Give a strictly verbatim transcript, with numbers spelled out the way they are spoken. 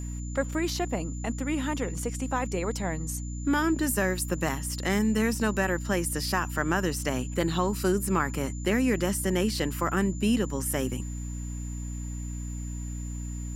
for free shipping and three sixty-five day returns. Mom deserves the best, and there's no better place to shop for Mother's Day than Whole Foods Market. They're your destination for unbeatable savings.